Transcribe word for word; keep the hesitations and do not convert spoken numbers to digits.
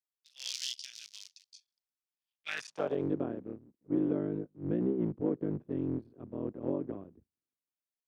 all we can about it. By studying the Bible, we learn many important things about our God.